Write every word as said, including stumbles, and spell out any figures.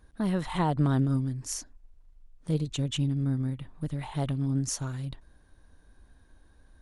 "I have had my moments," Lady Georgina murmured, with her head on one side.